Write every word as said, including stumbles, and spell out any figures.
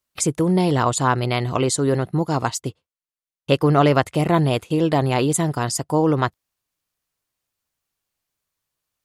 Tunneilla osaaminen oli sujunut mukavasti. He kun olivat kerranneet Hildan ja isän kanssa koulumat